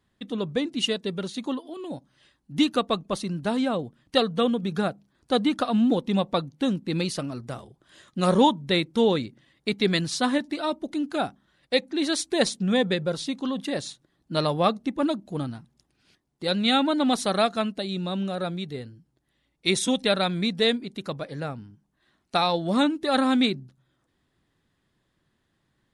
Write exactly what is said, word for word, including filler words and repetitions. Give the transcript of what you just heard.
Kapitulo twenty-seven, versikulo one, di ka pagpasindayaw, ti aldaw no bigat, ta di ka ammo ti mapagteng ti may sangaldaw. Nga rod daytoy, iti mensahe ti Apo king ka, Ecclesiastes nine, versikulo ten, nalawag ti panagkunana. Ti anyaman na masarakan ta imam nga aramiden, isu ti aramidem iti kabailam, taawan ti aramid,